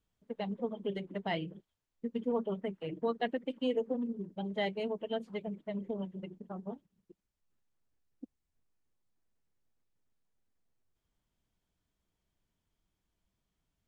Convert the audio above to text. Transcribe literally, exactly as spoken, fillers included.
থেকে আমি সমুদ্র দেখতে পাই। কিছু কিছু হোটেল থেকে, কলকাতা থেকে এরকম মানে জায়গায় হোটেল আছে যেখান থেকে আমি সমুদ্র দেখতে পাবো?